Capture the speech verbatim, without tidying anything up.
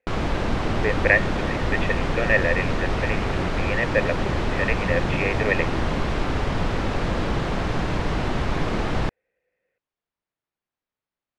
Ben presto si specializzò nella realizzazione di turbine per la produzione di energia idroelettrica.